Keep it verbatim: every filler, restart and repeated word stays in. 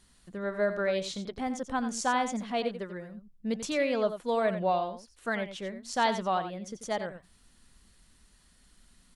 The reverberation depends upon the size and height of the room, material of floor and walls, furniture, size of audience, et cetera.